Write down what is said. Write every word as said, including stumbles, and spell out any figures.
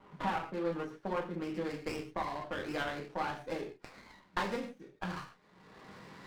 Kyle Freeland was fourth in Major League Baseball for E R A plus. It, I just, uh,